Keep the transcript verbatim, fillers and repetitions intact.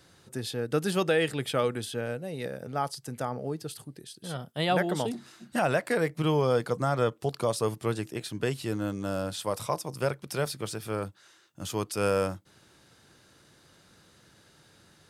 Dat is, uh, dat is wel degelijk zo. Dus uh, nee, uh, laatste tentamen ooit als het goed is. Dus, ja. En jouw lekker, man. Ja, lekker. Ik bedoel, uh, ik had na de podcast over Project X een beetje een uh, zwart gat wat werk betreft. Ik was even een soort... Uh,